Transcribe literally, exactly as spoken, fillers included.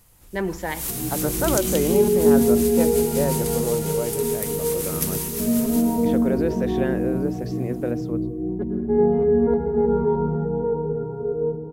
Nem muszáj. Hát a szavatszai népszínházban kezdtük elgyakorolni a vajdasági lakodalmat. És akkor az összes, az összes színész beleszólt.